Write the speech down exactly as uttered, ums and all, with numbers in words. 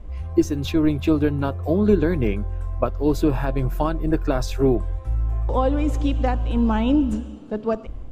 is ensuring children not only learning but also having fun in the classroom. Always keep that in mind, that what